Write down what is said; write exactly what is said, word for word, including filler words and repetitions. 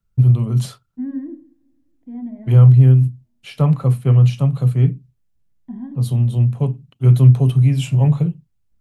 wenn du willst. Mhm. Gerne, ja. Wir haben hier einen Stammcafé, wir haben ein Stammcafé. Aha. Das ist so ein, so ein Port, gehört so einem portugiesischen Onkel.